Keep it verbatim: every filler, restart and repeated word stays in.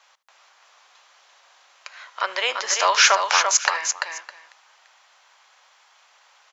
Андрей достал шампанское.